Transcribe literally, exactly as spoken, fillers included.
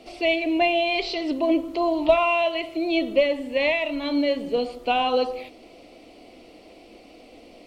Все й миші збунтувались, ніде зерна не зосталось.